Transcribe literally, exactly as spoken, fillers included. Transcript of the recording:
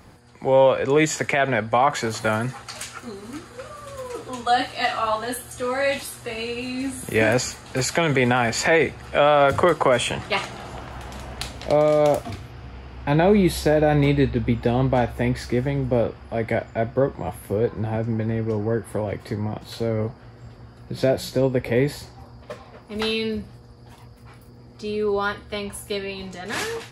Well, at least the cabinet box is done. Ooh, look at all this storage space. Yes, it's gonna be nice. Hey, uh, quick question. Yeah. Uh, I know you said I needed to be done by Thanksgiving, but like I, I broke my foot and I haven't been able to work for like two months. So, is that still the case? I mean, do you want Thanksgiving dinner?